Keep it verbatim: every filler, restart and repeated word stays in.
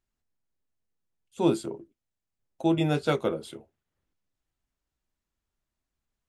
そうですよ。氷になっちゃうからですよ。